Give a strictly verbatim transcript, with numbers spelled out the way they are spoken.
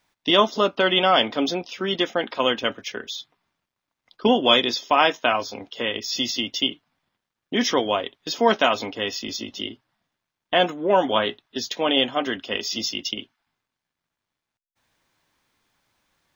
The L F L E D thirty-nine comes in three different color temperatures. Cool white is five thousand K C C T. Neutral white is four thousand K C C T. And warm white is twenty-eight hundred K C C T.